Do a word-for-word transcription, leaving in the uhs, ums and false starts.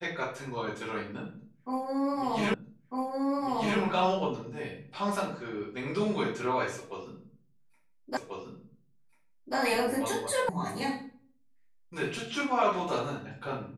팩 같은 거에 들어있는 뭐 이름 어, 뭐 이름을 어. 까먹었는데 항상 그 냉동고에 들어가 있었거든. 있었거든. 난 얘가 그 뭐, 뭐, 쭈쭈바 아니야? 근데 쭈쭈바보다는 약간